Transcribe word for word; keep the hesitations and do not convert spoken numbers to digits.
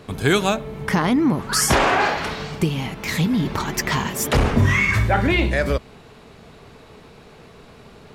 Und Hörer? Kein Mucks. Der Krimi-Podcast. Jacqueline!